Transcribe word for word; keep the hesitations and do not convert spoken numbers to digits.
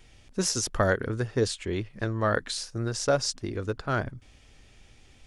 This is part of the history and marks the necessity of the time.